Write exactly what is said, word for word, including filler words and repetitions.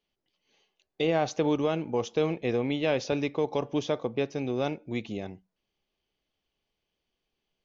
Ea asteburuan bostehun edo mila esaldiko corpusa kopiatzen dudan Wikian.